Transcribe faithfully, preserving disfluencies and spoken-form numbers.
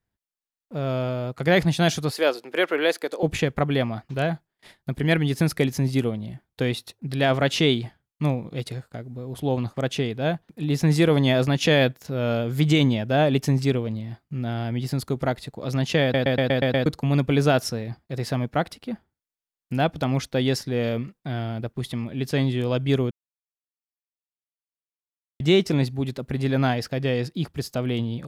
э, когда их начинаешь что-то связывать. Например, появляется какая-то общая проблема, да? Например, медицинское лицензирование. То есть для врачей, ну, этих как бы условных врачей, да, лицензирование означает э, введение, да, лицензирование на медицинскую практику, означает попытку монополизации этой самой практики, да, потому что если, э, допустим, лицензию лоббируют, деятельность будет определена, исходя из их представлений